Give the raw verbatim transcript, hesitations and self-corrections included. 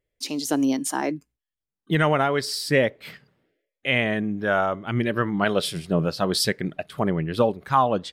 changes on the inside. You know, when I was sick, and um, I mean, everyone, my listeners know this, I was sick in, at twenty-one years old in college.